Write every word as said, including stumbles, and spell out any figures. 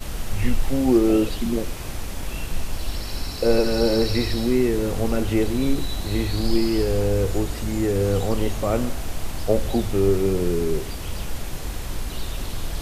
Du coup, euh, sinon, euh, j'ai joué euh, en Algérie, j'ai joué euh, aussi euh, en Espagne, en coupe, euh,